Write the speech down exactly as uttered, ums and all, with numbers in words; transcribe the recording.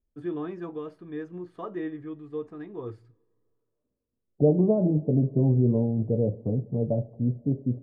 Os vilões eu gosto mesmo só dele, viu? Dos outros eu nem gosto. Tem alguns animes também que tem um vilão interessante, mas aqui específico